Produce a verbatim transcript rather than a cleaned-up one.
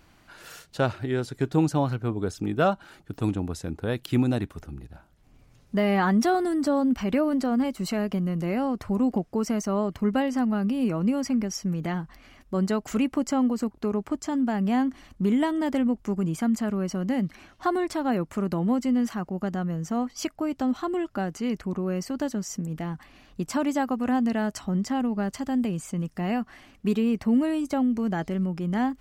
자, 이어서 교통 상황 살펴보겠습니다. 교통정보센터의 김은아 리포터입니다. 네, 안전운전, 배려운전 해주셔야겠는데요. 도로 곳곳에서 돌발 상황이 연이어 생겼습니다. 먼저 구리포천고속도로 포천 방향 밀락나들목 부근 이, 삼 차로에서는 화물차가 옆으로 넘어지는 사고가 나면서 싣고 있던 화물까지 도로에 쏟아졌습니다. 이 처리 작업을 하느라 전 차로가 차단돼 있으니까요. 미리 동의정부 나들목이나